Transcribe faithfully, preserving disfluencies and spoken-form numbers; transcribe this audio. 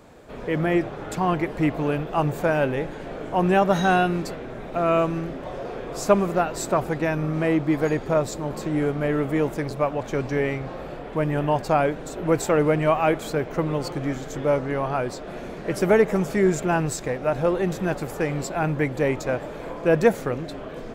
It may target people in unfairly. On the other hand, um, some of that stuff again may be very personal to you and may reveal things about what you're doing when you're not out, well, sorry, when you're out, so criminals could use it to burgle your house. It's a very confused landscape, that whole Internet of Things and big data. They're different,